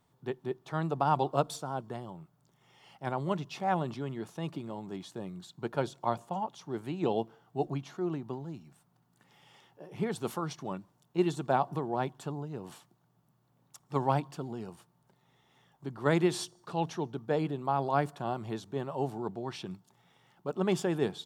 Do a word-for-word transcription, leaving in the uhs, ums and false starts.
that, that turn the Bible upside down. And I want to challenge you in your thinking on these things because our thoughts reveal what we truly believe. Here's the first one. It is about the right to live. The right to live. The greatest cultural debate in my lifetime has been over abortion. But let me say this.